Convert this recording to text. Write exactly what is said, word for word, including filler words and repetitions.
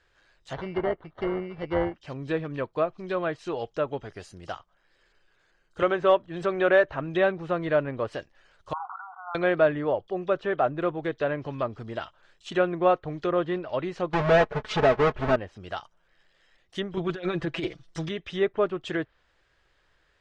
자신들의 국제인 해결 경제협력과 흥정할 수 없다고 밝혔습니다. 그러면서 윤석열의 담대한 구상이라는 것은 거짓을 말리워 뽕밭을 만들어 보겠다는 것만큼이나 실현과 동떨어진 어리석음의 극치라고 비난했습니다. 김 부부장은 특히 북이 비핵화 조치를